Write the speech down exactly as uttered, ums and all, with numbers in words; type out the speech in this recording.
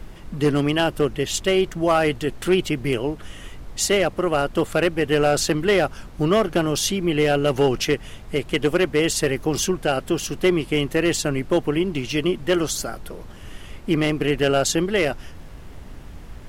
denominato The Statewide Treaty Bill, se approvato farebbe dell'Assemblea un organo simile alla Voce e che dovrebbe essere consultato su temi che interessano i popoli indigeni dello Stato. I membri dell'Assemblea